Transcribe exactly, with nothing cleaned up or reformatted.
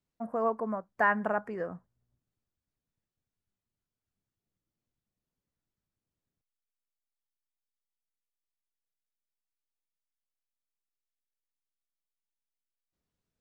un juego como tan rápido.